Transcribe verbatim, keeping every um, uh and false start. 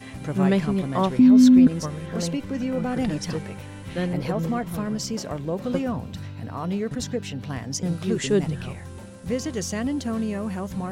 provide complimentary health screenings, or speak with you about any topic. And Health Mart pharmacies are locally owned and honor your prescription plans, including Medicare. Visit a San Antonio Health Mart